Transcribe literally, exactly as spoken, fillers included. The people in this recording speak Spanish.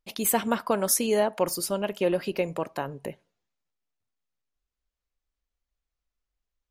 Es quizás más conocida por su zona arqueológica importante.